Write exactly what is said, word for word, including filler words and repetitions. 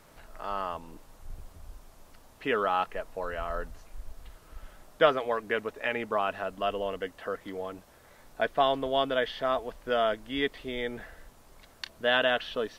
um, pure rock at four yards. Doesn't work good with any broadhead, let alone a big turkey one. I found the one that I shot with the guillotine. That actually